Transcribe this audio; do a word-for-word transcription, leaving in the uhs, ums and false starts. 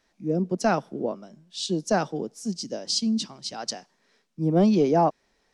原不在乎我们，是在乎自己的心肠狭窄。你们也要